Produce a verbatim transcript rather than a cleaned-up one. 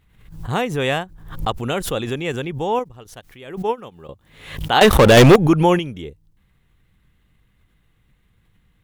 High Jaya, আপোনাৰ ছোৱালীজনী এজনী বৰ ভাল ছাত্ৰী আৰু বৰ নম্ৰ। তাই সদায় মোক গুড মৰ্ণিং দিয়ে।